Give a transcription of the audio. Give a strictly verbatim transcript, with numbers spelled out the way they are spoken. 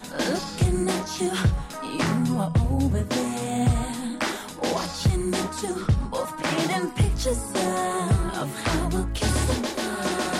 Looking at you, you are over there. Watching you two, both painting pictures of how we'll kiss and